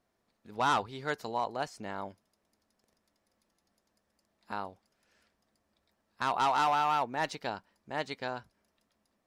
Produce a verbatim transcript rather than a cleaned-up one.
Wow, he hurts a lot less now. Ow. Ow, ow, ow, ow, ow. Magicka. Magicka.